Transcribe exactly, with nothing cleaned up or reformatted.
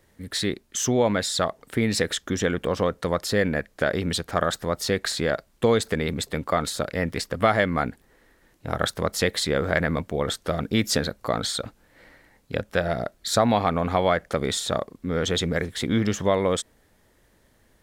Miksi Suomessa Finsex-kyselyt osoittavat sen, että ihmiset harrastavat seksiä toisten ihmisten kanssa entistä vähemmän ja harrastavat seksiä yhä enemmän puolestaan itsensä kanssa. Ja tämä samahan on havaittavissa myös esimerkiksi Yhdysvalloissa.